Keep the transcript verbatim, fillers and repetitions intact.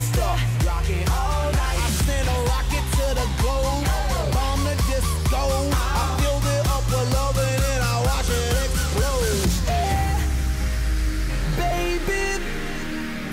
Rocking all night. I send a rocket to the globe. Bomb the disco. I filled it up with love and then I watch it explode.